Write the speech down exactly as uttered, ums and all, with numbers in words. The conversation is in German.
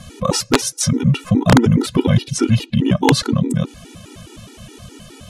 Asbestzement vom Anwendungsbereich dieser Richtlinie ausgenommen werden.